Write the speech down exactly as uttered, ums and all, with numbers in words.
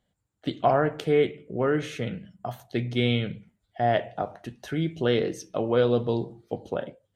The arcade version of the game had up to three players available for play.